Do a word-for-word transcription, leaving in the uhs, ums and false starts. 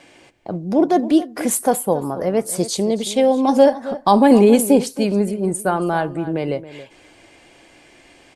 Burada bir kıstas olmalı. Evet, seçimli bir şey olmalı ama neyi seçtiğimizi insanlar bilmeli.